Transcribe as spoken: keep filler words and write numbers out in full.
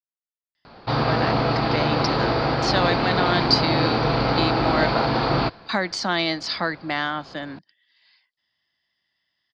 what I'm conveying to them. So I went on to be more of a hard science, hard math, and